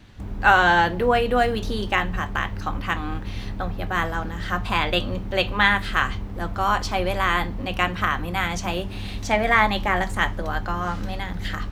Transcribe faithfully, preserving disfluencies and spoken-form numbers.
ด้วยด้วยวิธีการผ่าตัดของทางโรงพยาบาลเรานะคะแผลเล็กเล็กมากค่ะแล้วก็ใช้เวลาในการผ่าไม่นานใช้ใช้เวลาในการรักษาตัวก็ไม่นานค่ะ